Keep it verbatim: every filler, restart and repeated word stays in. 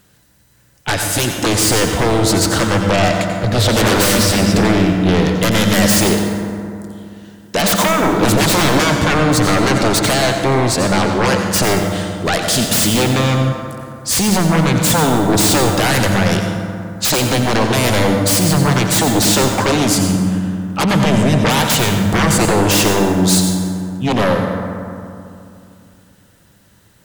I think they said Pose is coming back. This will be the season three, yeah, and then that's it. That's cool. Especially I love Pose and I love those characters and I want to like keep seeing them. Season one and two was so dynamite. Same thing with Atlanta. Season one and two was so crazy. I'm gonna be rewatching both of those shows, you know,